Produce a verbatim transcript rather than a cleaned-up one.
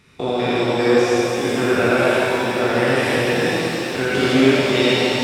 o que pues,